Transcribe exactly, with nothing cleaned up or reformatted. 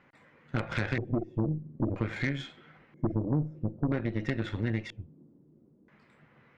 Après réflexion, il refuse, jugeant mince la probabilité de son élection.